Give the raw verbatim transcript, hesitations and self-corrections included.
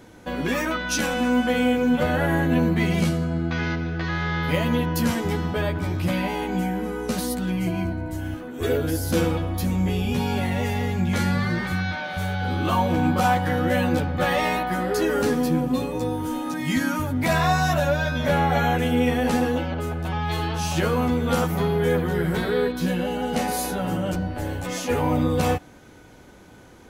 Little children being learned and beat. Can you turn your back and can you sleep? Well, it's up to me and you, the lone biker and the banker too. You've got a guardian, showing love for every hurting son, showing love.